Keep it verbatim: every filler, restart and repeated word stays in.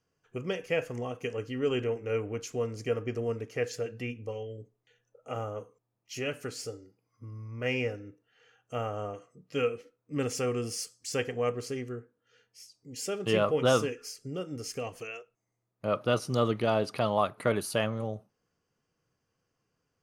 With Metcalf and Lockett, like, you really don't know which one's going to be the one to catch that deep ball. Uh, Jefferson, man, uh, the Minnesota's second wide receiver, seventeen point six, yeah, nothing to scoff at. Yep, that's another guy that's kind of like Curtis Samuel.